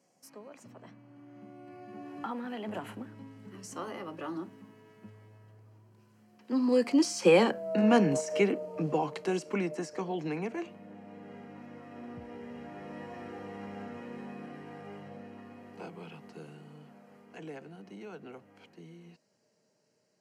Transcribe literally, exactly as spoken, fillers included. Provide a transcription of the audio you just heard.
Forståelse for det. Han er veldig bra for meg. Jeg sa det, jeg var bra nå. Man må jo kunne se mennesker bak deres politiske holdninger, vel? Det er bare at uh, elevene, de ordner opp. De